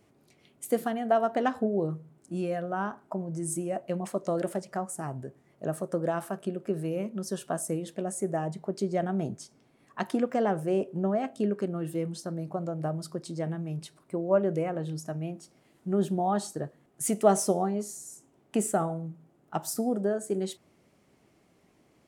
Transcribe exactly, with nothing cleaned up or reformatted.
Stefania andava pela rua e ela, como dizia, é uma fotógrafa de calçada. Ela fotografa aquilo que vê nos seus passeios pela cidade cotidianamente. Aquilo que ela vê não é aquilo que nós vemos também quando andamos cotidianamente, porque o olho dela, justamente, nos mostra situações que são absurdas, inesperadas.